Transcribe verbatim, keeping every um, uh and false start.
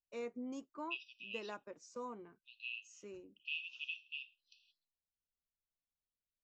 étnico de la persona, sí.